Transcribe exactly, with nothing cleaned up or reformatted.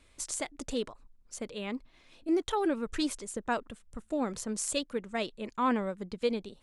"Set the table," said Anne, in the tone of a priestess about to perform some sacred rite in honor of a divinity.